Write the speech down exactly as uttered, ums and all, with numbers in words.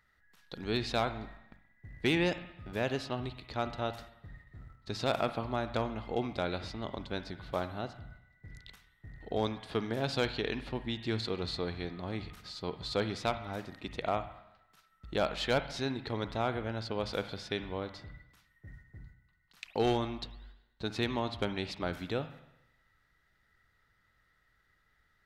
Dann würde ich sagen, wer, wer das noch nicht gekannt hat, der soll einfach mal einen Daumen nach oben da lassen, und wenn es ihm gefallen hat. Und für mehr solche Infovideos oder solche neu, so, solche Sachen halt in G T A, ja, schreibt es in die Kommentare, wenn ihr sowas öfters sehen wollt. Und dann sehen wir uns beim nächsten Mal wieder.